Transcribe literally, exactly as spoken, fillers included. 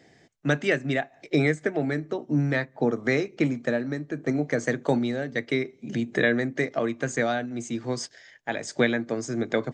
Matías, mira, en este momento me acordé que literalmente tengo que hacer comida, ya que literalmente ahorita se van mis hijos a la escuela, entonces me tengo que